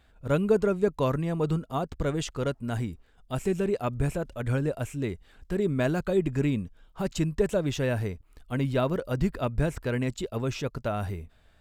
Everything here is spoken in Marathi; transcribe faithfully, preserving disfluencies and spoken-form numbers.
रंगद्रव्य कॉर्नियामधून आत प्रवेश करत नाही असे जरी अभ्यासात आढळले असले तरी मॅलाकाइट ग्रीन हा चिंतेचा विषय आहे आणि यावर अधिक अभ्यास करण्याची आवश्यकता आहे.